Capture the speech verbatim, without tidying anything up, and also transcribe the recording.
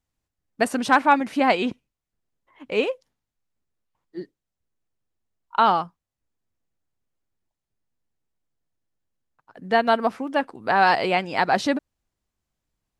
بس مش عارفه اعمل فيها ايه. ايه. اه. ده انا المفروض أك... أبقى- يعني ابقى شبه